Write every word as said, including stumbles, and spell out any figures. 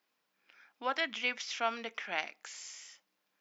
Water drips from the cracks.